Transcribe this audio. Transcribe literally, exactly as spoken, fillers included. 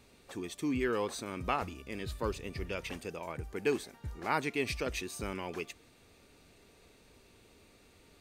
to his two-year-old son Bobby in his first introduction to the art of producing. Logic instructs his son on which